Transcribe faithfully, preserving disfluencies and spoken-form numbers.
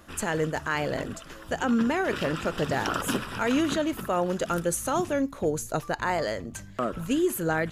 in the island. The American crocodiles are usually found on the southern coast of the island. These large